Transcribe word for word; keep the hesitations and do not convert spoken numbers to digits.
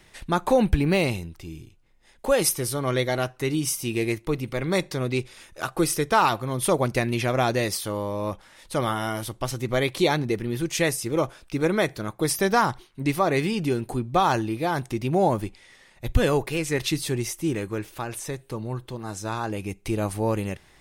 Ma complimenti! Queste sono le caratteristiche che poi ti permettono di, a quest'età, non so quanti anni ci avrà adesso, insomma sono passati parecchi anni dei primi successi, però ti permettono a quest'età di fare video in cui balli, canti, ti muovi. E poi oh, che esercizio di stile, quel falsetto molto nasale che tira fuori nel...